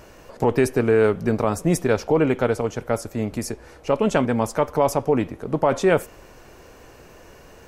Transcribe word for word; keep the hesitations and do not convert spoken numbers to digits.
protestele din Transnistria, școlile care s-au încercat să fie închise. Și atunci am demascat clasa politică. După aceea,